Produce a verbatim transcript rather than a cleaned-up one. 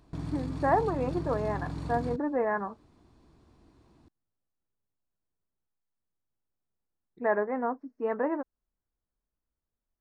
Sabes muy bien que te voy a ganar. O sea, siempre te gano. Claro que no. Si siempre que